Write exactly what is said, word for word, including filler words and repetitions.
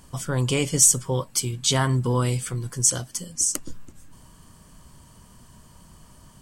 offering gave his support to Jan Boye from the Conservatives.